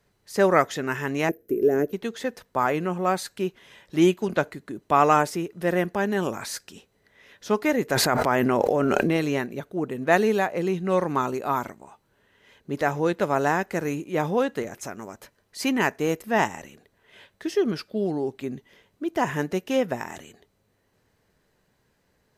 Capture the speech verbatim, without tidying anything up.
Seurauksena hän jätti lääkitykset, paino laski, liikuntakyky palasi, verenpaine laski. Sokeritasapaino on neljän ja kuuden välillä eli normaali arvo. Mitä hoitava lääkäri ja hoitajat sanovat, sinä teet väärin. Kysymys kuuluukin, mitä hän tekee väärin?